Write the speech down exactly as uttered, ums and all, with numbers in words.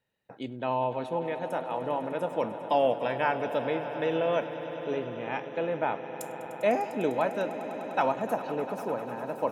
indoor เพราะช่วงเนี้ยถ้าจัด outdoor มันน่าจะฝนตกแล้วงานมันจะไม่ไม่เลิศอะไรอย่างเงี้ยก็เลยแบบเอ๊ะหรือว่าจะแต่ว่าถ้าจัดทะเลก็สวยนะแต่ฝน